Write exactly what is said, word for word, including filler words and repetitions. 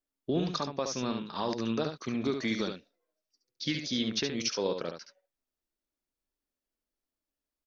Ун кампасынын алдында күнгө күйгөн. Кир кийимчен үч бала отурат.